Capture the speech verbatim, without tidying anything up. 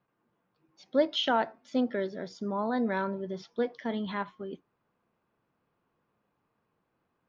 Split-shot sinkers are small and round with a split cutting half-way.